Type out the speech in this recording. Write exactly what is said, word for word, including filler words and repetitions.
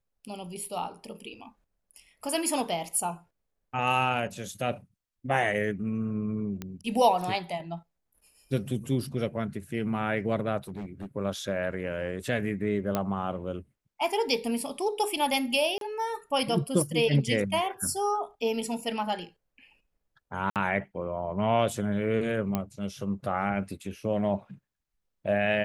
Non ho visto altro prima. Cosa mi sono persa? Ah, c'è stato... Beh, mm, Di buono, eh, sì. intendo. Tu, tu- tu, scusa, quanti film hai guardato di, di quella serie, eh, cioè di, di- della Marvel? Eh, te l'ho detto, mi so- tutto fino ad Endgame, poi Doctor Tutto fino a Strange il Endgame. terzo e mi sono fermata lì. Ah, ecco, no, no, ce ne, ma ce ne sono tanti, ci sono...